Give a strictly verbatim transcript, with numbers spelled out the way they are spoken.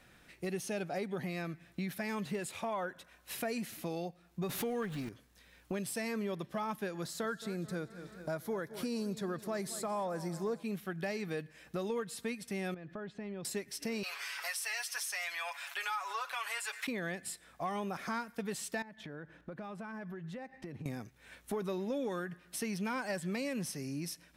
It is said of Abraham, you found his heart faithful before you. When Samuel the prophet was searching to, uh, for a king to replace Saul, as he's looking for David, the Lord speaks to him in First Samuel sixteen and says to Samuel, do not look on his appearance or on the height of his stature, because I have rejected him. For the Lord sees not as man sees,